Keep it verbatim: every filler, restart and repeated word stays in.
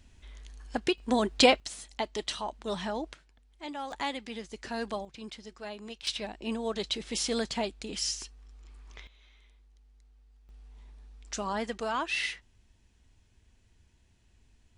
A bit more depth at the top will help, and I'll add a bit of the cobalt into the grey mixture in order to facilitate this. Dry the brush.